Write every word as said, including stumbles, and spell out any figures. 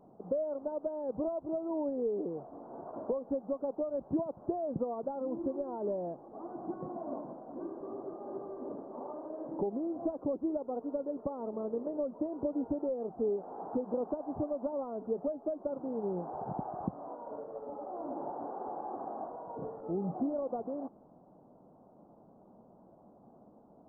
Bernabé, proprio lui, forse il giocatore più atteso a dare un segnale. Comincia così la partita del Parma, nemmeno il tempo di sedersi, che i grottati sono già avanti, e questo è il Tardini. Un tiro da dentro.